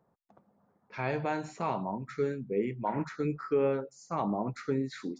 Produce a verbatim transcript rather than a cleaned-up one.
台湾萨盲蝽为盲蝽科萨盲蝽属下的一个种。